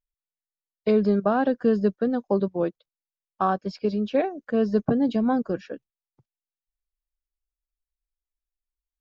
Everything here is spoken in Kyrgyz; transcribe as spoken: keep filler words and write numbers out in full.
Элдин баары КСДПны колдобойт, а тескерисинче КСДПны жаман көрүшөт.